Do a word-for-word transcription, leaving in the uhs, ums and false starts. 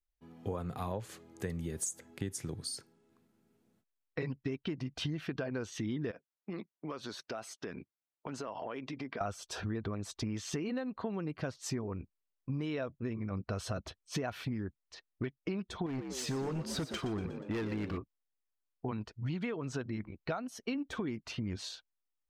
Ohren auf, denn jetzt geht's los. Entdecke die Tiefe deiner Seele. Was ist das denn? Unser heutiger Gast wird uns die Seelenkommunikation näher bringen und das hat sehr viel mit Intuition zu tun, ihr Lieben. Und wie wir unser Leben ganz intuitiv